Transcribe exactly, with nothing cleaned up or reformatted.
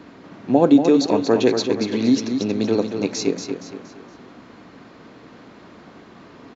More details on projects will be released in the middle of next year.